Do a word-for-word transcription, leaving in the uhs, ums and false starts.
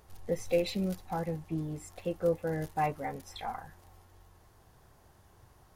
The station was part of V's takeover by Remstar.